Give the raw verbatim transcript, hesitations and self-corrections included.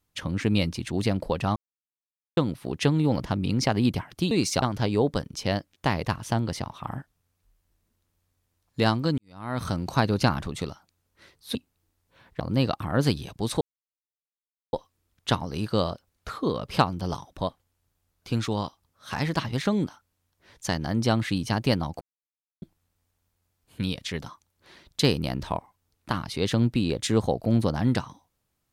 城市面积逐渐扩张，政府征用了他名下的一点地，最小让他有本钱带大三个小孩。两个女儿很快就嫁出去了，所以让那个儿子也不错，找了一个特漂亮的老婆，听说还是大学生呢，在南疆是一家电脑公司。你也知道，这年头大学生毕业之后工作难找，